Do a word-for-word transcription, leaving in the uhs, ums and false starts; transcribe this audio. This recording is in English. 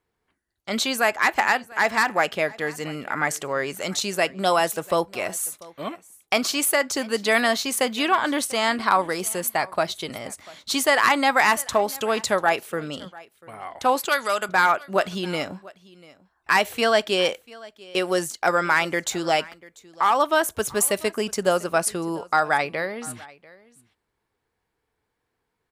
And she's like, I've had I've had white characters in my stories. And she's like, no, as the focus. Huh? And she said to the journalist, she said, you don't understand how racist that question is. She said, I never asked Tolstoy to write for me. Wow. Tolstoy wrote about what he knew. I feel like it it was a reminder to like all of us, but specifically to those of us who are writers.